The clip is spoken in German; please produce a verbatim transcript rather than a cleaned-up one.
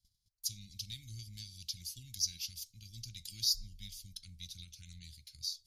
Zum Unternehmen gehören mehrere Telefongesellschaften, darunter die größten Mobilfunkanbieter Lateinamerikas.